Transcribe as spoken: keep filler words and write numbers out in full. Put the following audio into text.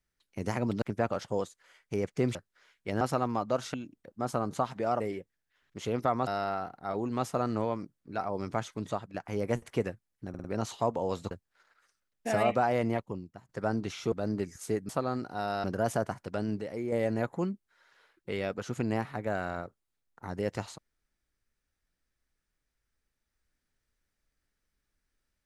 يعني دي حاجه بنتكلم فيها كاشخاص، هي بتمشي. يعني أنا مثلا ما اقدرش ال- مثلا صاحبي اقرب ليا، مش هينفع مثلا اقول مثلا ان هو لا هو ما ينفعش يكون صاحبي، لا هي جت كده، احنا بقينا اصحاب او اصدقاء. سواء تمام. بقى ايا يكن تحت بند الشو بند السيد مثلا، آه، مدرسه تحت بند ايا يكن، هي بشوف ان هي حاجه عاديه تحصل.